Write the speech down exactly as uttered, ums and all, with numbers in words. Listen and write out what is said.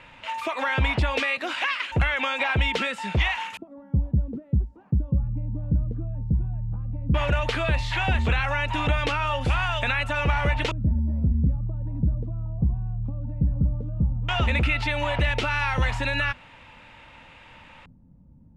Fuck around, meet your maker. Everyone got me pissing. Smoke no kush, but I run through them hoes. And I ain't talking about Reggie. In the kitchen with that Pyrex and the night.